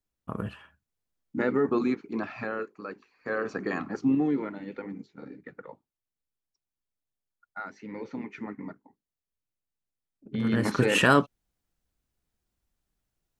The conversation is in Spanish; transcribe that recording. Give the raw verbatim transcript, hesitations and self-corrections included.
A ver. Never believe in a heart like hers again. Es muy buena, yo también se la dediqué, pero ah, sí, me gusta mucho Mac DeMarco. No Y la he no sé, escuchado.